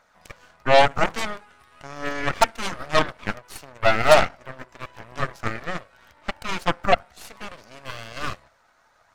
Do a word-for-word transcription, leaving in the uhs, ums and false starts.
모든 그 학기 운영 방침과 이런 것들의 변경 사항은 학교에서 꼭 십 일 이내에